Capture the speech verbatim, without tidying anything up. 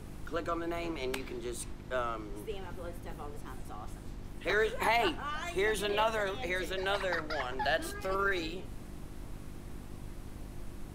Click on the name and you can just um see him upload stuff all the time. It's awesome. Here's hey, here's another here's another one. That's three.